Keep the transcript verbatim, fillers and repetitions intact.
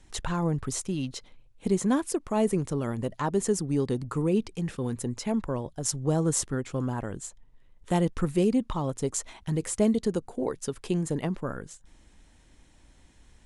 to power and prestige, it is not surprising to learn that abbesses wielded great influence in temporal as well as spiritual matters, that it pervaded politics and extended to the courts of kings and emperors.